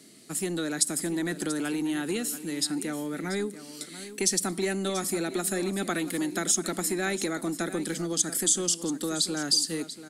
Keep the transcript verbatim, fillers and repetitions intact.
haciendo de la estación de metro de la línea diez de Santiago Bernabéu, que se está ampliando hacia la Plaza de Limia para incrementar su capacidad y que va a contar con tres nuevos accesos con todas las eh,